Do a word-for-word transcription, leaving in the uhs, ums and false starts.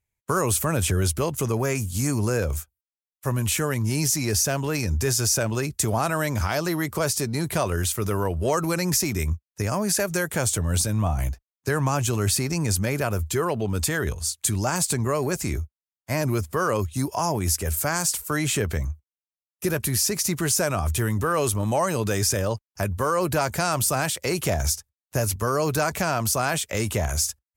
Burrow's furniture is built for the way you live. From ensuring easy assembly and disassembly to honoring highly requested new colors for their award-winning seating, they always have their customers in mind. Their modular seating is made out of durable materials to last and grow with you. And with Burrow, you always get fast, free shipping. Get up to sixty percent off during Burrow's Memorial Day sale at burrow.com slash ACAST. That's burrow.com slash ACAST.